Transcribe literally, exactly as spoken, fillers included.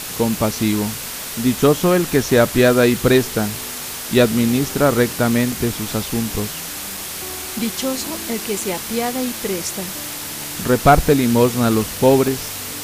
compasivo. Dichoso el que se apiada y presta, y administra rectamente sus asuntos. Dichoso el que se apiada y presta. Reparte limosna a los pobres,